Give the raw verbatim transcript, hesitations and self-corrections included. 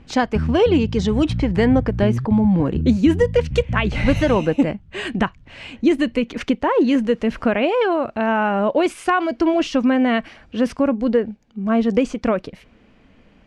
Чати хвилі, які живуть в Південно-Китайському морі. Їздити в Китай. Ви це робите? Да. Їздити в Китай, їздити в Корею. Ось саме тому, що в мене вже скоро буде майже десять років.